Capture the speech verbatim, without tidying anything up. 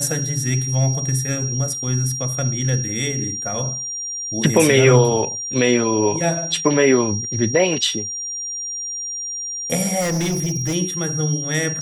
a dizer que vão acontecer algumas coisas com a família dele e tal, o, Tipo esse garoto. meio, E meio, a, tipo meio vidente? é meio vidente, mas não é,